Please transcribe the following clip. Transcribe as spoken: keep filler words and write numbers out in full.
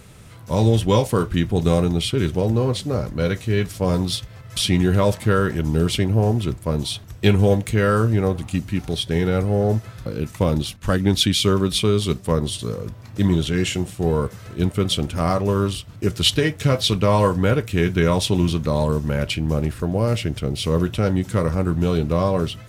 all those welfare people down in the cities. Well, no, it's not. Medicaid funds senior health care in nursing homes. It funds in-home care, you know, to keep people staying at home. It funds pregnancy services. It funds uh, immunization for infants and toddlers. If the state cuts a dollar of Medicaid, they also lose a dollar of matching money from Washington. So every time you cut one hundred million dollars